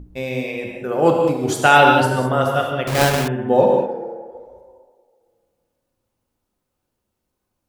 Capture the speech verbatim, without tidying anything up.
ε, ό,τι γουστάρουν στην ομάδα θα έχουν κάνει μπο.